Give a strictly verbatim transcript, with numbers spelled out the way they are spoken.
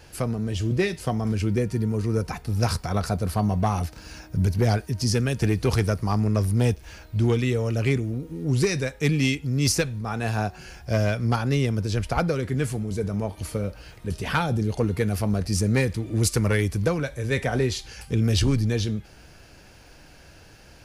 فما مجهودات فما مجهودات اللي موجوده تحت الضغط، على خاطر فما بعض بالطبيعه الالتزامات اللي اتخذت مع منظمات دوليه ولا غير، وزاده اللي نسب معناها معنيه ما تنجمش تعدى، ولكن نفهم زاده موقف الاتحاد اللي يقول لك انا فما التزامات واستمراريه الدوله. هذاك علاش المجهود ينجم